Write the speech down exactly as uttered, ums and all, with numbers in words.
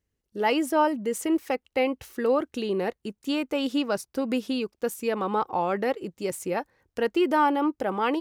Lysol disinfectant floor cleaner इत्येतैः वस्तुभिः युक्तस्य मम आर्डर् इत्यस्य प्रतिदानं प्रमाणितम्?